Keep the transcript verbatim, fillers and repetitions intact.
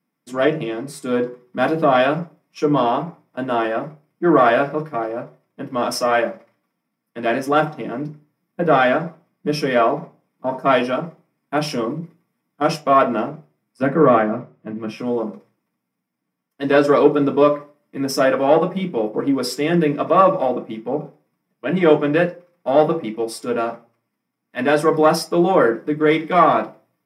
his right hand stood Mattithiah, Shema, Anaiah, Uriah, Hilkiah, and Maaseiah. And at his left hand, Pedaiah, Mishael, Malchijah, Hashum, Hashbadna, Zechariah, and Meshullam. And Ezra opened the book in the sight of all the people, for he was standing above all the people. When he opened it, all the people stood up. And Ezra blessed the Lord, the great God.